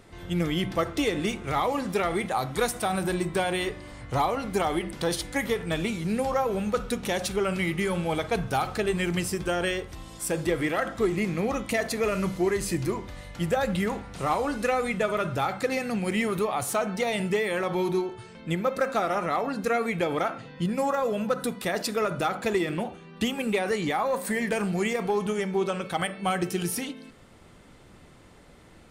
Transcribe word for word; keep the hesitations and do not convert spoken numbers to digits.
ಇನ್ನು ಈ ಪಟ್ಟಿಯಲ್ಲಿ ರಾಹುಲ್ ದ್ರಾವಿಡ್ ಅಗ್ರಸ್ಥಾನದಲ್ಲಿದ್ದಾರೆ. ರಾಹುಲ್ ದ್ರಾವಿಡ್ ಟೆಸ್ಟ್ ಕ್ರಿಕೆಟ್ನಲ್ಲಿ ಇನ್ನೂರ ಒಂಬತ್ತು ಕ್ಯಾಚ್ಗಳನ್ನು ಹಿಡಿಯುವ ಮೂಲಕ ದಾಖಲೆ ನಿರ್ಮಿಸಿದ್ದಾರೆ. ಸದ್ಯ ವಿರಾಟ್ ಕೊಹ್ಲಿ ನೂರು ಕ್ಯಾಚ್ಗಳನ್ನು ಪೂರೈಸಿದ್ದು, ಇದಾಗಿಯೂ ರಾಹುಲ್ ದ್ರಾವಿಡ್ ಅವರ ದಾಖಲೆಯನ್ನು ಮುರಿಯುವುದು ಅಸಾಧ್ಯ ಎಂದೇ ಹೇಳಬಹುದು. ನಿಮ್ಮ ಪ್ರಕಾರ ರಾಹುಲ್ ದ್ರಾವಿಡ್ ಅವರ ಇನ್ನೂರ ಒಂಬತ್ತು ಕ್ಯಾಚ್ಗಳ ದಾಖಲೆಯನ್ನು ಟೀಮ್ ಇಂಡಿಯಾದ ಯಾವ ಫೀಲ್ಡರ್ ಮುರಿಯಬಹುದು ಎಂಬುದನ್ನು ಕಮೆಂಟ್ ಮಾಡಿ ತಿಳಿಸಿ.